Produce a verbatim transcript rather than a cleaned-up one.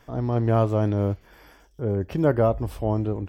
einmal im Jahr seine äh, Kindergartenfreunde und